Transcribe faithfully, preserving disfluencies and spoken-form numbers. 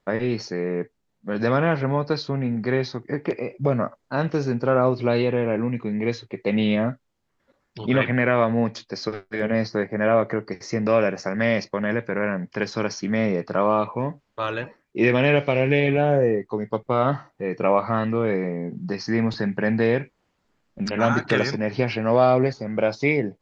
país. Eh, de manera remota es un ingreso que, que, eh, bueno, antes de entrar a Outlier era el único ingreso que tenía y Ok, no generaba mucho, te soy honesto, generaba creo que cien dólares al mes, ponele, pero eran tres horas y media de trabajo. vale. Y de manera paralela, eh, con mi papá, eh, trabajando, eh, decidimos emprender en el Ah, ámbito qué de las bien. energías renovables en Brasil.